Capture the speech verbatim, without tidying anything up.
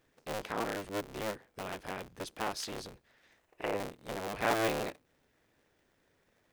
encounters with deer that I've had this past season. And, you know, having